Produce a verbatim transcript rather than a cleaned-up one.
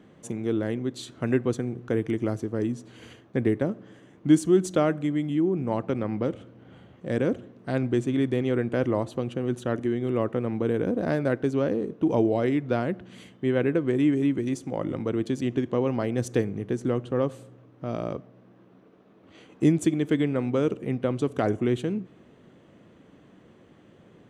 single line which one hundred percent correctly classifies the data. This will start giving you not a number error, and basically then your entire loss function will start giving you not a number error, and that is why to avoid that we've added a very very very small number which is e to the power minus ten. It is like sort of uh, insignificant number in terms of calculation.